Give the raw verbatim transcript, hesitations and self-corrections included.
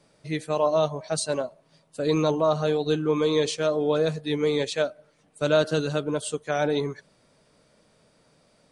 فرآه حسنا، فإن الله يضل من يشاء ويهدي من يشاء، فلا تذهب نفسك عليهم.